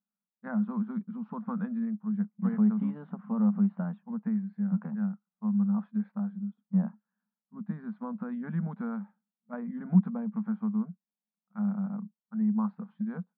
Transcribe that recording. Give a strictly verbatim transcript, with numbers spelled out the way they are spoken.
Ja, zo'n zo, zo soort van engineering project. project voor je thesis doen. Of voor, uh, voor je stage? Voor mijn thesis, ja. Okay. Ja, voor mijn afstudeerstage dus. Ja. Voor mijn thesis, want uh, jullie, moeten bij, jullie moeten bij een professor doen. Uh, wanneer je master afstudeert.